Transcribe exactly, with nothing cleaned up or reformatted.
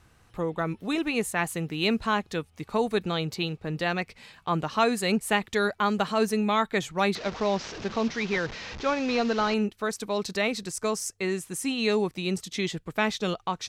programme, we'll be assessing the impact of the COVID nineteen pandemic on the housing sector and the housing market right across the country here. Joining me on the line, first of all, today to discuss is the C E O of the Institute of Professional